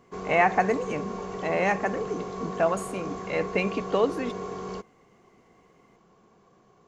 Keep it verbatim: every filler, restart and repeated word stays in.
É academia. É academia. Então, assim, é, tem que todos os